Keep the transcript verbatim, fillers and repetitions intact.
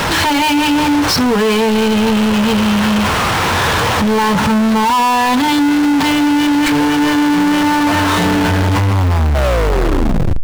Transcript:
fades away like the morning dew.